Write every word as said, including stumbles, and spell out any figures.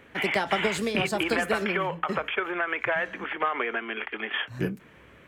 Παγκοσμίως αυτός δεν είναι. Πιο, από τα πιο δυναμικά έτη που θυμάμαι, για να είμαι ειλικρινής.